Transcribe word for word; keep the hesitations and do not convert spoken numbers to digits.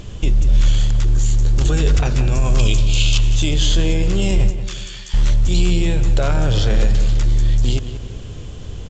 В одной тишине и даже